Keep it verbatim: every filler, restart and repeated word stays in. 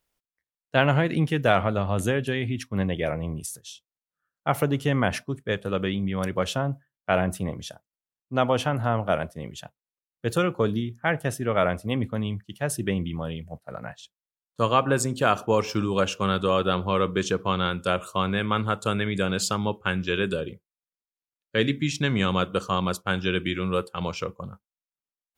در نهایت اینکه در حال حاضر جای هیچ گونه نگرانی نیستش. افرادی که مشکوک به ابتلا به این بیماری باشن قرنطینه میشن. نباشن هم قرنطینه میشن. به طور کلی هر کسی رو قرنطینه میکنیم که کسی به این بیماری مبتلا نشه. تا قبل از اینکه اخبار شلوغش کند و آدم‌ها را بچپانند در خانه، من حتی نمیدانستم ما پنجره داریم. خیلی پیش نمی آمد بخوام از پنجره بیرون را تماشا کنم.